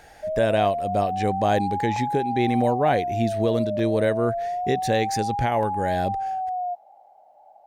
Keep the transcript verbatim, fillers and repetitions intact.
that out about Joe Biden, because you couldn't be any more right. He's willing to do whatever it takes as a power grab.